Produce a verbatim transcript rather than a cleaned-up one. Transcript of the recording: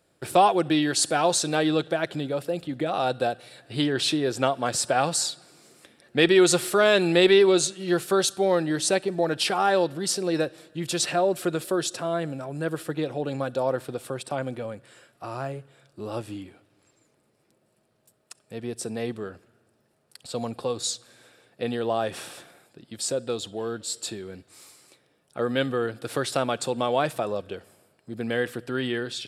Your thought would be your spouse, and now you look back and you go, thank you, God, that he or she is not my spouse. Maybe it was a friend. Maybe it was your firstborn, your secondborn, a child recently that you've just held for the first time. And I'll never forget holding my daughter for the first time and going, I love you. Maybe it's a neighbor, someone close in your life that you've said those words to. And I remember the first time I told my wife I loved her. We've been married for three years,